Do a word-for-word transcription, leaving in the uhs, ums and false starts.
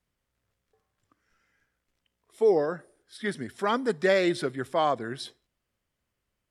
For, excuse me, from the days of your fathers,